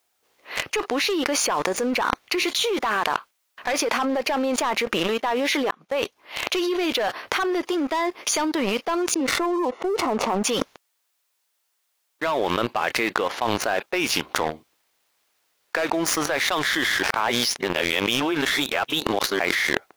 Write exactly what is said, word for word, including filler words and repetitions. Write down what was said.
这不是一个小的增长，这是巨大的，而且他们的账面价值比率大约是两倍，这意味着他们的订单相对于当季收入非常强劲。让我们把这个放在背景中。该公司在上市时，它一年的元利为了是亚利摩斯来时，